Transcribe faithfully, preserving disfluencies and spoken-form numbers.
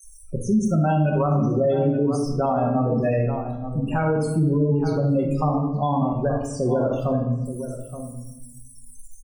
But since the man that runs away lives to die another day, and cowards funerals when they come are not left so well at home.